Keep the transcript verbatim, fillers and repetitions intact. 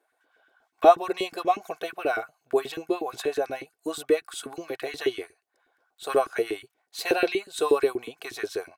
बाबरनि गोबां खन्थाइफोरा बयजोंबो अनसायजानाय उजबेक सुबुं मेथाइ जायो, जर'खायै शेराली जो'रेवनि गेजेरजों।